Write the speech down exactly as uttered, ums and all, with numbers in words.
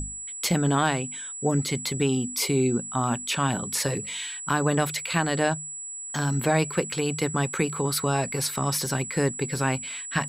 Tim and I wanted to be to our child. So I went off to Canada um, very quickly, did my pre-course work as fast as I could because I had